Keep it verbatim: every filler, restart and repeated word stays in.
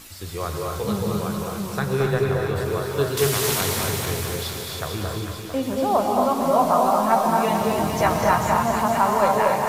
十几万，或二十万，三个月加起来六十万，这是非常大一个小意义。哎，可是我听说很多房东他不愿意降价，是因为他怕未来